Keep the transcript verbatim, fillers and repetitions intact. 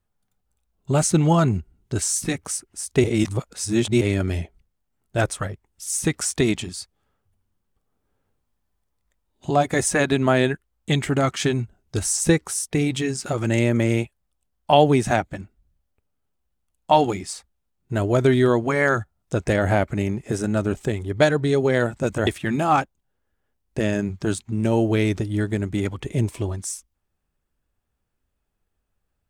Lesson one, the six stage A M A. That's right, six stages. Like I said in my introduction, the six stages of an A M A always happen. Always. Now, whether you're aware that they are happening is another thing. You better be aware that they're, if you're not, then there's no way that you're going to be able to influence.